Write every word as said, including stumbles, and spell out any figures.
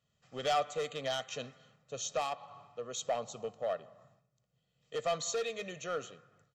without taking action to stop the responsible party. If I'm sitting in New Jersey